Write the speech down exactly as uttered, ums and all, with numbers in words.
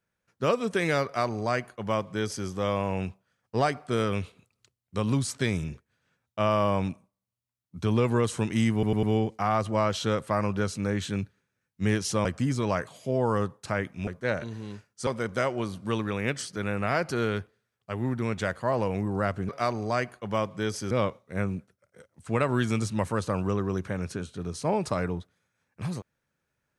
The other thing I, I like about this is um, like the the loose theme. Um, Deliver Us from Evil, Eyes Wide Shut, Final Destination, Midsommar. Like these are like horror type like that. Mm-hmm. So that that was really, really interesting. And I had to, like we were doing Jack Harlow and we were rapping. What I like about this is up. And for whatever reason, this is my first time really, really paying attention to the song titles. And I was like,